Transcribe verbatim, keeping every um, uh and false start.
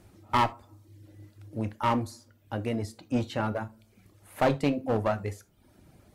up with arms against each other, fighting over this